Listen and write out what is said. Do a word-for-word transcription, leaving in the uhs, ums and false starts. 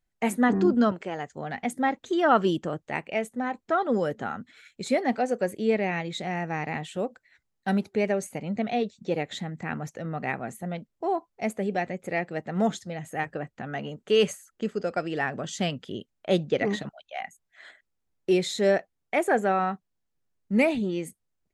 Ezt már hmm. tudnom kellett volna, ezt már kijavították, ezt már tanultam. És jönnek azok az irreális elvárások, amit például szerintem egy gyerek sem támaszt önmagával szemben, hogy ó, ezt a hibát egyszer elkövettem, most mi lesz, elkövettem megint, kész, kifutok a világba, senki, egy gyerek hmm. sem mondja ezt. És ez az a nehéz